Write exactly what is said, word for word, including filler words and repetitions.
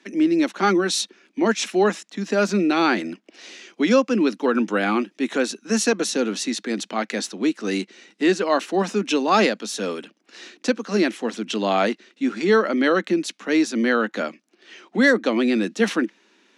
Meeting of Congress, March fourth, two thousand nine. We open with Gordon Brown because this episode of C-SPAN's podcast, The Weekly, is our fourth of July episode. Typically on fourth of July, you hear Americans praise America. We're going in a different